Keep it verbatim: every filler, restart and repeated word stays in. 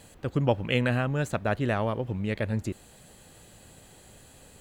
แต่คุณบอกผมเองนะฮะเมื่อสัปดาห์ที่แล้วว่าผมมีอาการทางจิต